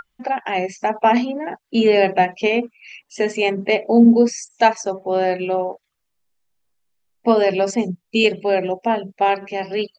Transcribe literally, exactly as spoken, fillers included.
a esta página y de verdad que se siente un gustazo poderlo, poderlo sentir, poderlo palpar, qué rico.